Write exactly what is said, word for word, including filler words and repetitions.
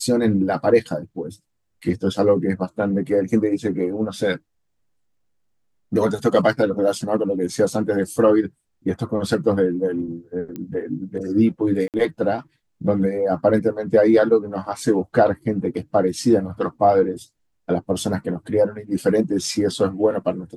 en la pareja después. Que esto es algo que es bastante, que hay gente que dice que uno se, de vuelta esto capaz está relacionado con lo que decías antes de Freud y estos conceptos del, del, del, de Edipo y de Electra, donde aparentemente hay algo que nos hace buscar gente que es parecida a nuestros padres, a las personas que nos criaron indiferentes, si eso es bueno para nuestra